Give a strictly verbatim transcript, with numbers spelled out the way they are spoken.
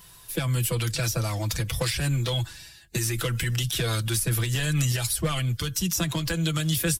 Fermeture de classe à la rentrée prochaine dans les écoles publiques de Sévrienne. Hier soir, une petite cinquantaine de manifestants